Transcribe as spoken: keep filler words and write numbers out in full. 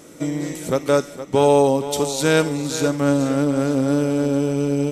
فقط با تو زمزمه.